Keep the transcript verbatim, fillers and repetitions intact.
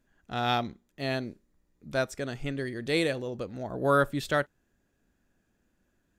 Um, and that's going to hinder your data a little bit more. Where if you start